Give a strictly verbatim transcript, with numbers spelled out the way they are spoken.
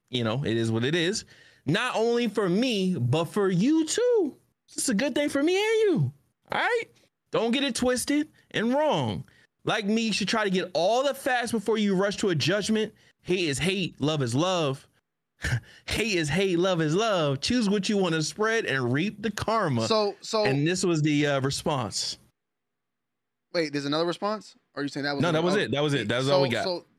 you know, it is what it is. Not only for me, but for you too. It's a good thing for me and you. All right. Don't get it twisted and wrong. Like me, you should try to get all the facts before you rush to a judgment. Hate is hate. Love is love. Hate is hate. Love is love. Choose what you want to spread and reap the karma. So, so, and this was the uh, response. Wait, there's another response? Or are you saying that was no? That was it. That was it. That was so, all we got. So